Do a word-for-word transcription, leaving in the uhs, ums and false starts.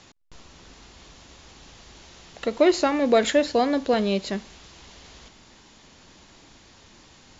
какой самый большой слон на планете